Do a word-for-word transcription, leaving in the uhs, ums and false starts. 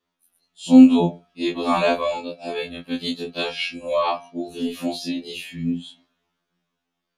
Son dos est brun lavande avec de petites taches noires ou gris foncé diffuses.